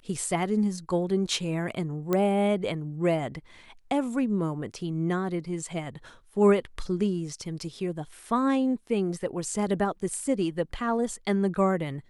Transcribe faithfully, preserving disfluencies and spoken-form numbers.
He sat in his golden chair and read and read. Every moment he nodded his head, for it pleased him to hear the fine things that were said about the city, the palace, and the garden.